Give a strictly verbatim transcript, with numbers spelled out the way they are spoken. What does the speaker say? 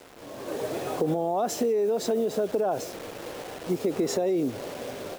Como hace dos años atrás dije que Saín